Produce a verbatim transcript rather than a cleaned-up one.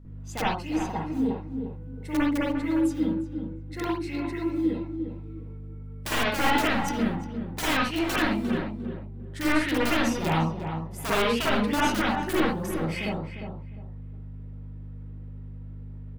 小枝小叶，中根中茎，中枝中叶，大花大茎，大枝大叶，株数大小，随上中下各有所受。